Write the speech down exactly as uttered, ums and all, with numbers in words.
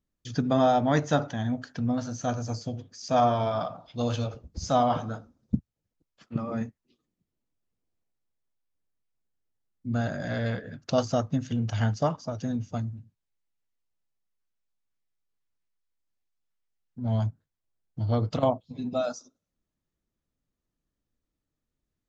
مش بتبقى مواعيد ثابتة، يعني ممكن تبقى مثلا الساعة تسعة الصبح، الساعة حداشر، الساعة واحدة. اللي هو إيه، ب- آه، بتقعد ساعتين في الامتحان صح؟ ساعتين الفاينل. ما ما هو بتروح البيت بقى.